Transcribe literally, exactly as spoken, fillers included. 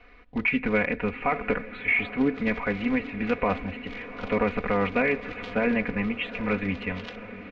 Учитывая этот фактор, существует необходимость в безопасности, которая сопровождается социально-экономическим развитием.